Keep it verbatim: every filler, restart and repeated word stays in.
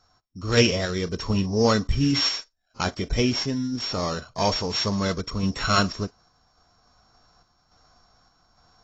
gray area between war and peace. Occupations are also somewhere between conflict